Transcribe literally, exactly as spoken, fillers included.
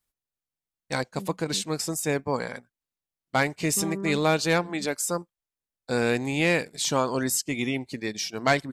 Yani Hı kafa hı. karışmasının sebebi o yani. Ben kesinlikle Anladım. yıllarca yapmayacaksam eee, niye şu an o riske gireyim ki diye düşünüyorum. Belki